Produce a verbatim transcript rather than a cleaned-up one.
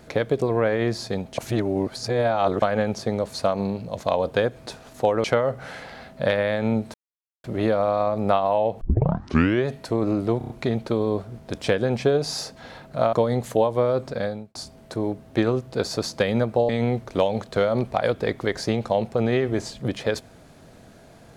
Capital raise, in fiducial financing of some of our debt for the future, and we are now ready to look into the challenges uh, going forward and to build a sustainable long-term biotech vaccine company with, which has